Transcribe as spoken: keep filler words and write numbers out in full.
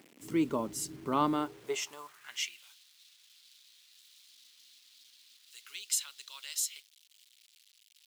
three gods, Brahma, Vishnu, and Shiva. The Greeks had the goddess